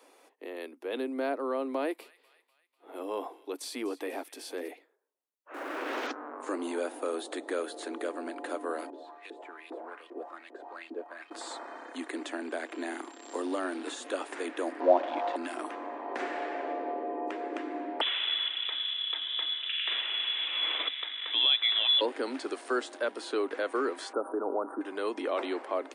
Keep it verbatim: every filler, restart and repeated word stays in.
And Ben and Matt are on mic. Oh, let's see what they have to say. From U F Os to ghosts and government cover-ups, history is riddled with unexplained events. You can turn back now or learn the stuff they don't want you to know. Welcome to the first episode ever of Stuff They Don't Want You to Know, the audio podcast.